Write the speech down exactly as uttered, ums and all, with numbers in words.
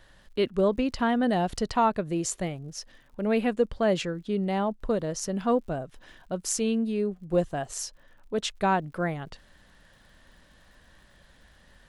It will be time enough to talk of these things when we have the pleasure you now put us in hope of, of seeing you with us, which God grant.